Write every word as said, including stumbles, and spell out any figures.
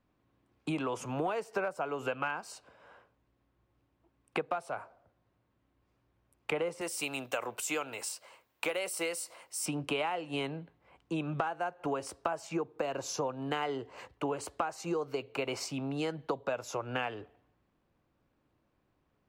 y los muestras a los demás, ¿qué pasa? Creces sin interrupciones, creces sin que alguien invada tu espacio personal, tu espacio de crecimiento personal.